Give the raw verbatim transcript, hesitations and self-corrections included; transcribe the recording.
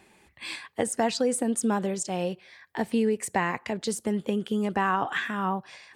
especially since Mother's Day a few weeks back. I've just been thinking about how